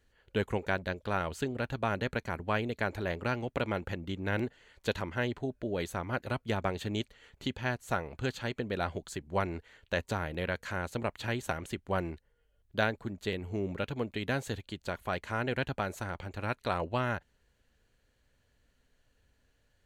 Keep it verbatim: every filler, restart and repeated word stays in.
โดยโครงการดังกล่าวซึ่งรัฐบาลได้ประกาศไว้ในการแถลงร่างงบประมาณแผ่นดินนั้นจะทำให้ผู้ป่วยสามารถรับยาบางชนิดที่แพทย์สั่งเพื่อใช้เป็นเวลาหกสิบวันแต่จ่ายในราคาสำหรับใช้สามสิบวันด้านคุณเจนฮูมรัฐมนตรีด้านเศรษฐกิจจากฝ่ายค้านในรัฐบาลสหพันธรัฐกล่าวว่า